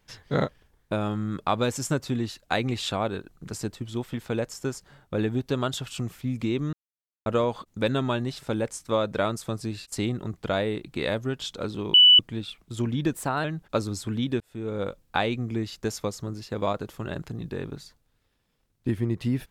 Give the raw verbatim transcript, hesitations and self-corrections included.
Ja. Ähm, aber es ist natürlich eigentlich schade, dass der Typ so viel verletzt ist, weil er wird der Mannschaft schon viel geben. Hat auch, wenn er mal nicht verletzt war, dreiundzwanzig, zehn und drei geaveraged, also wirklich solide Zahlen, also solide für eigentlich das, was man sich erwartet von Anthony Davis. Definitiv.